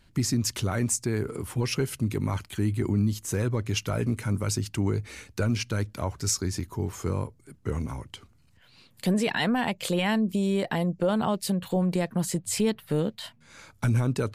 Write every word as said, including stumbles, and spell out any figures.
bis ins Kleinste Vorschriften gemacht kriege und nicht selber gestalten kann, was ich tue, dann steigt auch das Risiko für Burnout. Können Sie einmal erklären, wie ein Burnout-Syndrom diagnostiziert wird? Anhand der